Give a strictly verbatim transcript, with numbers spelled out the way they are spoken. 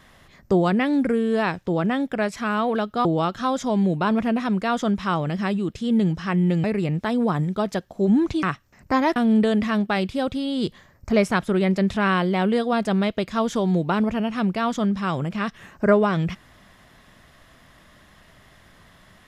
ตั๋วนั่งเรือตั๋วนั่งกระเช้าแล้วก็ตั๋วเข้าชมหมู่บ้านวัฒนธรรมเก้าชนเผ่านะคะอยู่ที่ หนึ่งพันหนึ่งร้อย เหรียญไต้หวันก็จะคุ้มที่แต่ถ้าเดินทางไปเที่ยวที่ทะเลสาบสุริยันจันทราแล้วเลือกว่าจะไม่ไปเข้าชมหมู่บ้านวัฒนธรรมเก้าชนเผ่านะคะระหว่าง